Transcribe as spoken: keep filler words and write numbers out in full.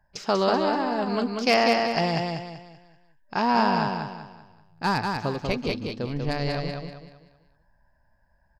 Falou, ah, não quer. É. Ah, ah, falou que é gay, então já é um.